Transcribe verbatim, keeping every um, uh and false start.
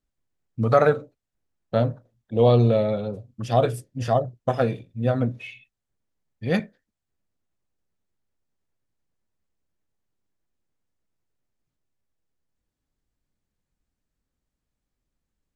مدرب، فاهم؟ اللي هو ال- مش عارف مش عارف راح يعمل ايه.